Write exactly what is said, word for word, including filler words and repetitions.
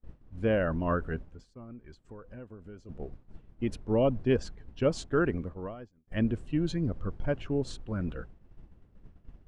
There, Margaret, the sun is forever visible, its broad disk just skirting the horizon and diffusing a perpetual splendor.